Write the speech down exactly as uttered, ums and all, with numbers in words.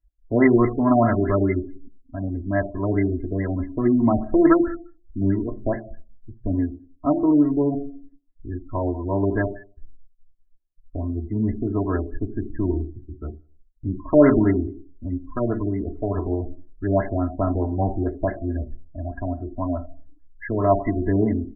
Hey, what's going on, everybody? My name is Master Lodi, and today I want to show you my favorite new effect. This thing is unbelievable. It is called Rolodex from the geniuses over at Twisted Tools. This is an incredibly, incredibly affordable reactor ensemble multi-effect unit, and I kind of just want to show it off to you today and